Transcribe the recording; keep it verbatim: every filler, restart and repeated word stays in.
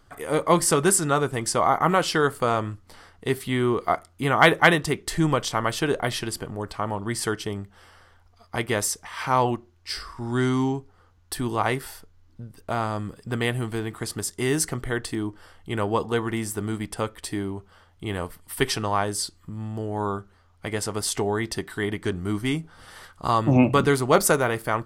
Oh, so this is another thing. So I, I'm not sure if um if you uh, you know I I didn't take too much time. I should I should have spent more time on researching, I guess, how true to life um The Man Who Invented Christmas is compared to, you know, what liberties the movie took to, you know, fictionalize more, I guess, of a story to create a good movie. Um, mm-hmm. But there's a website that I found